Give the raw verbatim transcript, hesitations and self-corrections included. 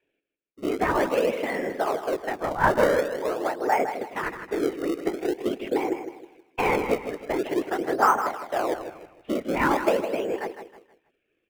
These allegations, also several others, were what led to Paxton's recent impeachment and his suspension from his office. So he's now facing a